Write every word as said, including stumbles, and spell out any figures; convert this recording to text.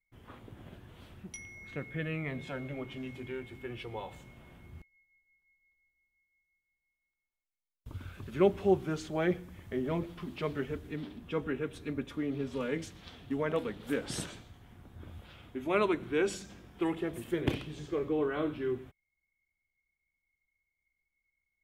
Start pinning and start doing what you need to do to finish them off. If you don't pull this way and you don't put, jump your hip, in, jump your hips in between his legs, you wind up like this. If you wind up like this, throw can't be finished. He's just going to go around you.